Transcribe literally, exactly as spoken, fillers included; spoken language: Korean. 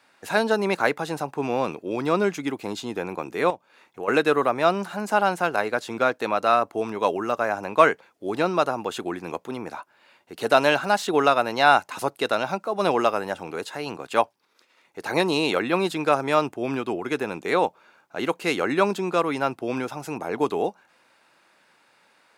사연자님이 가입하신 상품은 오 년을 주기로 갱신이 되는 건데요. 원래대로라면 한 살 한 살 나이가 증가할 때마다 보험료가 올라가야 하는 걸 오 년마다 한 번씩 올리는 것뿐입니다. 계단을 하나씩 올라가느냐 다섯 계단을 한꺼번에 올라가느냐 정도의 차이인 거죠. 당연히 연령이 증가하면 보험료도 오르게 되는데요. 이렇게 연령 증가로 인한 보험료 상승 말고도